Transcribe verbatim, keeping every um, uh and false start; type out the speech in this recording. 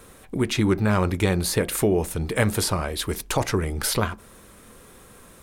which he would now and again set forth and emphasize with tottering slap.